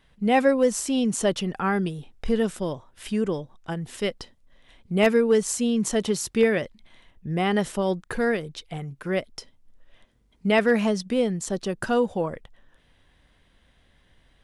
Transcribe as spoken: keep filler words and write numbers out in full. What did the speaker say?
Never was seen such an army, pitiful, futile, unfit. Never was seen such a spirit, manifold courage and grit. Never has been such a cohort